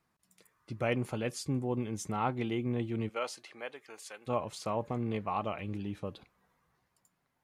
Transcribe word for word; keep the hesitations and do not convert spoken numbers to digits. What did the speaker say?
Die beiden Verletzten wurden ins nahegelegene University Medical Center of Southern Nevada eingeliefert.